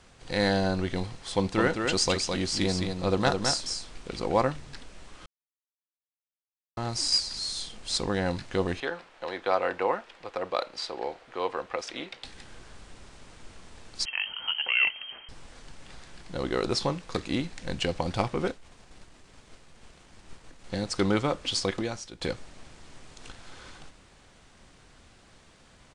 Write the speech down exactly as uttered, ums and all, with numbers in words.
and we can swim through, swim through it, just like, just like you see in, in other maps. maps. There's a water. Uh, so we're going to go over here, and we've got our door with our buttons. So we'll go over and press E. Now we go over this one, click E, and jump on top of it. And it's going to move up, just like we asked it to.